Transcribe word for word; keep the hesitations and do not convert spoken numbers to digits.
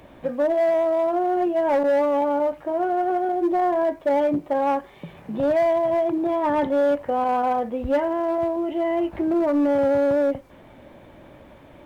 The boy wakanda tenta geniali kad jau reik nomirt.